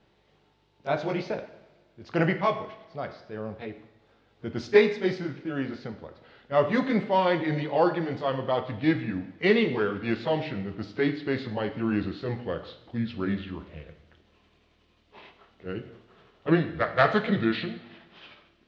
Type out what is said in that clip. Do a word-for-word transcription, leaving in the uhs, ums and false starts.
That's what he said. It's going to be published. It's nice. They're on paper. That the state specific theory is a simplex. Now, if you can find in the arguments I'm about to give you anywhere the assumption that the state space of my theory is a simplex, please raise your hand. Okay? I mean, that, that's a condition.